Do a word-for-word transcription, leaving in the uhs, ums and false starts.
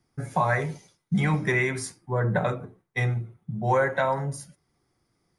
Five new graves were dug in Boyertown's